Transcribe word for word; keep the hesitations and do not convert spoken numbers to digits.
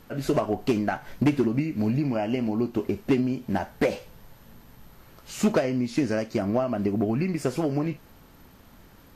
biso ba ko kenda ndete lobi molimo ya le moloto epemi na paix suka émission ezala ki angwa mandeko bo limbisa so moni